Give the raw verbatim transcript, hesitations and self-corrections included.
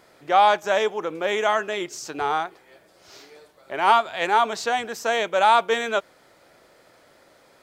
God's able to meet our needs tonight. And, I, and I'm ashamed to say it, but I've been in a